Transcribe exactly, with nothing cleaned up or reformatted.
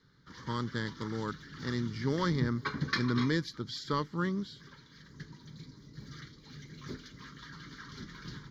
contact the Lord and enjoy Him in the midst of sufferings,